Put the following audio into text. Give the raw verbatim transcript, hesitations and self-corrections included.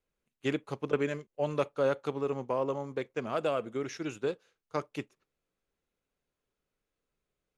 Gelip kapıda benim on dakika ayakkabılarımı bağlamamı bekleme. "Hadi abi görüşürüz." de, kalk git.